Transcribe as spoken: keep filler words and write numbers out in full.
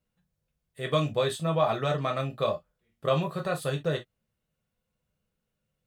ଏବଂ ବୈଷ୍ଣବ ଆଲ୍ୱାରମାନଙ୍କ ପ୍ରମୁଖତା ସହିତ